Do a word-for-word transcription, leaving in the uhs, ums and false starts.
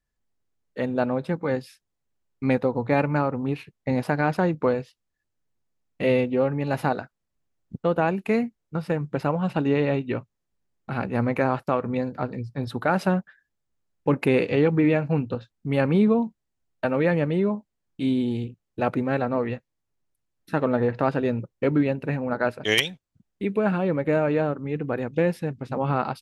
En la noche, pues, me tocó quedarme a dormir en esa casa y pues eh, yo dormí en la sala. Total que, no sé, empezamos a salir ella y yo. Ajá, ya me quedaba hasta dormir en, en- en su casa porque ellos vivían juntos. Mi amigo, la novia de mi amigo y la prima de la novia, o sea, con la que yo estaba saliendo. Ellos vivían tres en una casa. Ok. Y pues, ajá, yo me quedaba ahí a dormir varias veces, empezamos a, a